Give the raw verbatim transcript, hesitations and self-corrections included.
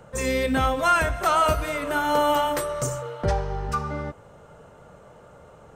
দিন আমায় পাবি না।